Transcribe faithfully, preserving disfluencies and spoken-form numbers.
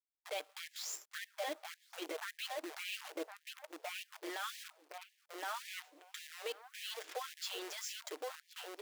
that started with a big bang, bang, now, now make painful changes to change